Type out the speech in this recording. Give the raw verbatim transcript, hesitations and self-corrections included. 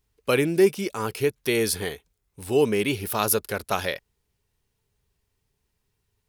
پرندے کی آنکھیں تیز ہیں، وہ میری حفاظت کرتا ہے۔